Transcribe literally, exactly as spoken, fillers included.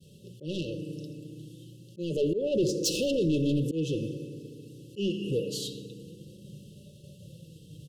Wow. Now the Lord is telling him in a vision, eat this.